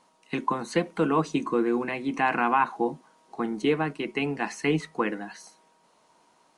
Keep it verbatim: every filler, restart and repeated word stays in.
El concepto lógico de una guitarra bajo conlleva que tenga seis cuerdas.